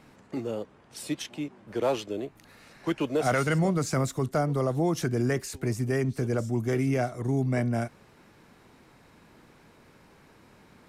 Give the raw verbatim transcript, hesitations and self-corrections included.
на всички граждани, които днес... A Radio Mondo stiamo ascoltando la voce dell'ex presidente della Bulgaria, Rumen